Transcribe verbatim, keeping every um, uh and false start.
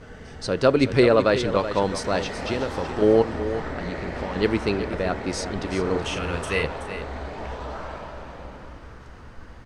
So W P elevation dot com slash Jennifer Bourne, and you can find everything about this interview and all the show notes there.